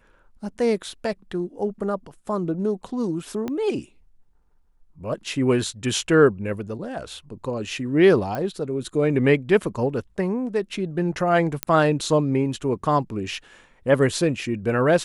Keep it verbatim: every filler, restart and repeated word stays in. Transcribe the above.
that they expect to open up a fund of new clues through me. But she was disturbed nevertheless, because she realized that it was going to make difficult a thing that she'd been trying to find some means to accomplish ever since she'd been arrested.